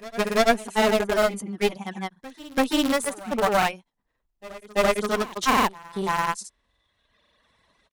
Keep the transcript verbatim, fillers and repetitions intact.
There's other villains and greeted him, but he misses the boy. Where's the little chap? He asked.